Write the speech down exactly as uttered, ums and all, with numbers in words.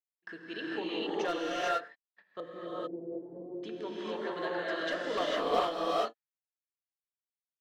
kırk birin konu olacak. Dipnot programına katılacak olanlar